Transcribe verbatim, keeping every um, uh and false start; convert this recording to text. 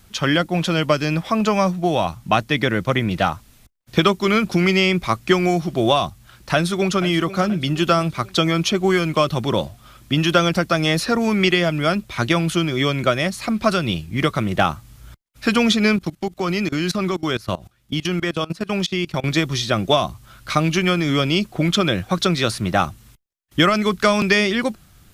전략공천을 받은 황정화 후보와 맞대결을 벌입니다. 대덕구는 국민의힘 박경호 후보와 단수공천이 유력한 민주당 박정현 최고위원과 더불어 민주당을 탈당해 새로운 미래에 합류한 박영순 의원 간의 삼 파전이 유력합니다. 세종시는 북부권인 을선거구에서 이준배 전 세종시 경제부시장과 강준현 의원이 공천을 확정지었습니다. 열한 곳 가운데 일곱